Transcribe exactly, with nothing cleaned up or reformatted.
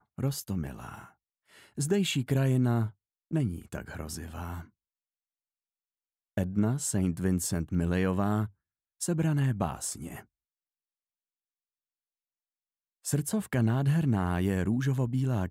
roztomilá. Zdejší krajina není tak hrozivá. Edna Saint Vincent Milleyová, Sebrané básně. Srdcovka nádherná je růžovo-bílá